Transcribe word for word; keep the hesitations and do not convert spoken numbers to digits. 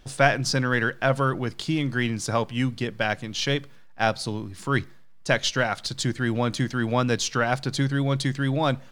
fat incinerator ever with key ingredients to help you get back in shape absolutely free. Text DRAFT to two three one two three one. That's DRAFT to two three one two three one.